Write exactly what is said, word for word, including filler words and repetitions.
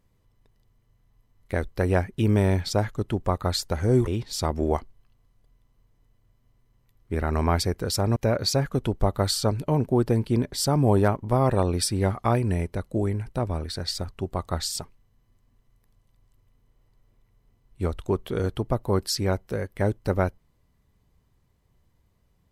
Käyttäjä imee sähkötupakasta höyrysavua. Viranomaiset sanovat, että sähkötupakassa on kuitenkin samoja vaarallisia aineita kuin tavallisessa tupakassa. Jotkut tupakoitsijat käyttävät